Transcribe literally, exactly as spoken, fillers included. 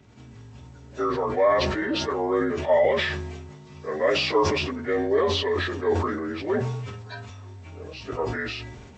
Here's our glass piece that we're ready to polish. Got a nice surface to begin with, so it should go pretty easily. We're going to stick our piece